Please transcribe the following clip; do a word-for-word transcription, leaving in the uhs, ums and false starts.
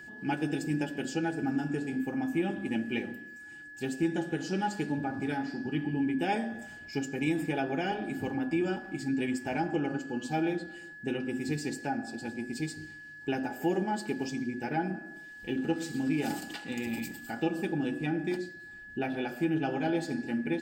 Más de trescientas personas demandantes de información y de empleo. trescientas personas que compartirán su currículum vitae, su experiencia laboral y formativa y se entrevistarán con los responsables de los dieciséis stands, esas dieciséis plataformas que posibilitarán el próximo día eh, catorce, como decía antes, las relaciones laborales entre empresas